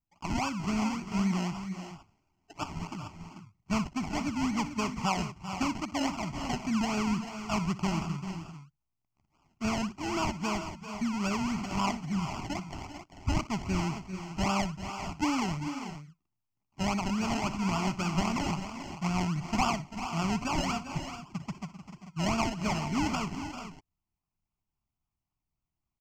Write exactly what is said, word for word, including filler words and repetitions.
I've been in this, and specifically this book called Principles of Secondary Education. And in that book, he lays out the six purposes of schooling. And I'm going to let you know if they're one or um, well, let me tell you, we're not going to do those